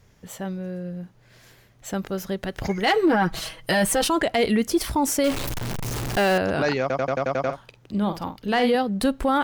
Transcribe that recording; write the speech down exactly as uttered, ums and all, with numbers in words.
ça me, ça me poserait pas de problème. Euh, sachant que le titre français... Euh... L'ailleurs. Non, attends. L'ailleurs, deux points,